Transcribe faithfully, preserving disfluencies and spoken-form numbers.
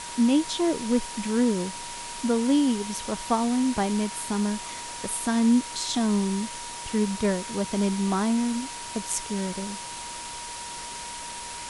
Nature withdrew. The leaves were falling by midsummer. The sun shone through dirt with an admired obscurity.